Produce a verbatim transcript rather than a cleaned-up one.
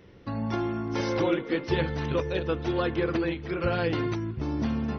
Сколько тех, кто этот лагерный край